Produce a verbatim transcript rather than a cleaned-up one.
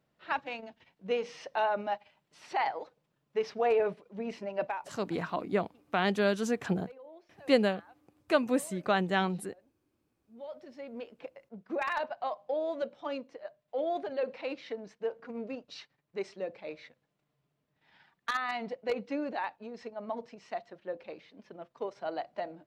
having this um, cell, this way of reasoning about 特别好用，本来觉得就是可能变得更不习惯这样子。What does it mean? Grab all the point, all the locations that can reach this location. And they do that using a multi-set of locations, and of course I'll let them